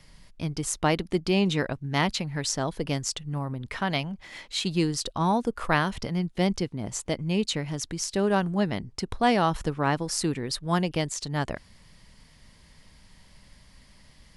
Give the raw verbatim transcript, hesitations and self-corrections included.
In despite of the danger of matching herself against Norman cunning, she used all the craft and inventiveness that nature has bestowed on women to play off the rival suitors one against another.